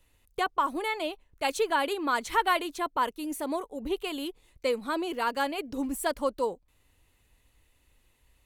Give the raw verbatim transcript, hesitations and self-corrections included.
त्या पाहुण्याने त्याची गाडी माझ्या गाडीच्या पार्किंगसमोर उभी केली तेव्हा मी रागाने धुमसत होतो.